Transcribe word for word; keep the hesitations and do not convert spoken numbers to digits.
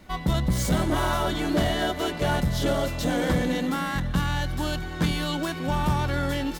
But somehow you never got your turn, and my eyes would fill with water and